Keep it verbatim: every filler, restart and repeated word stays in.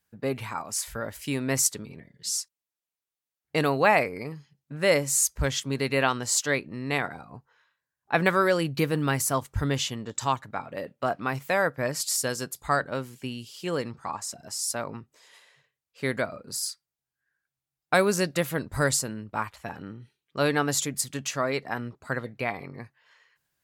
the big house for a few misdemeanors. In a way, this pushed me to get on the straight and narrow. I've never really given myself permission to talk about it, but my therapist says it's part of the healing process, so here goes. I was a different person back then, living on the streets of Detroit and part of a gang.